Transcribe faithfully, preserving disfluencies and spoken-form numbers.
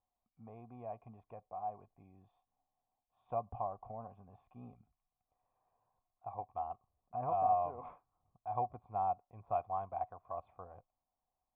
maybe I can just get by with these subpar corners in this scheme. I hope not. I hope uh, not too. I hope it's not inside linebacker for us for